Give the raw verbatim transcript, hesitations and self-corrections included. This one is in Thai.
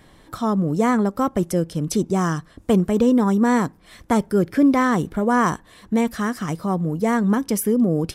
คอหมูย่างแล้วก็ไปเจอเข็มฉีดยาเป็นไปได้น้อยมากแต่เกิดขึ้นได้เพราะว่าแม่ค้าขายคอหมูย่างมักจะซื้อหมู